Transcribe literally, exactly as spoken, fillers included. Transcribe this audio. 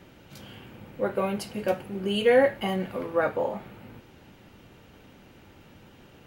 We're going to pick up Leader and Rebel.